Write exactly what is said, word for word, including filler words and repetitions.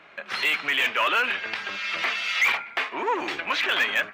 एक million dollar? मुश्किल नहीं है।